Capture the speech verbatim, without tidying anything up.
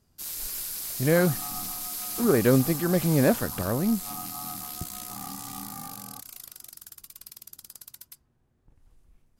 You know, I really don't think you're making an effort, darling.